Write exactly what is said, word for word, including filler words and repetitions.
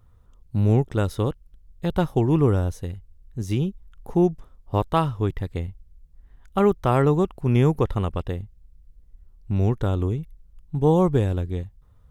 মোৰ ক্লাছত এটা সৰু ল'ৰা আছে যি খুব হতাশ হৈ থাকে আৰু তাৰ লগত কোনেও কথা নাপাতে। মোৰ তালৈ বৰ বেয়া লাগে।